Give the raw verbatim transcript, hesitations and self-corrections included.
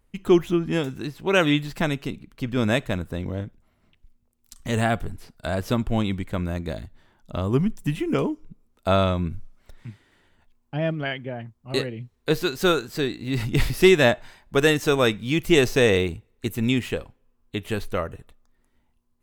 he coached, you know, it's whatever. You just kind of keep doing that kind of thing, right? It happens. At some point, you become that guy. Uh, let me. Did you know? Um, I am that guy already. It, so, so, so you, you see that, but then so like U T S A, it's a new show. It just started.